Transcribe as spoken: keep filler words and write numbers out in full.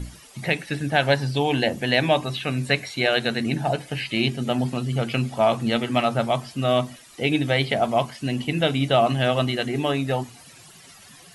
Die Texte sind teilweise so belämmert, dass schon ein Sechsjähriger den Inhalt versteht, und da muss man sich halt schon fragen, ja, will man als Erwachsener irgendwelche erwachsenen Kinderlieder anhören, die dann immer wieder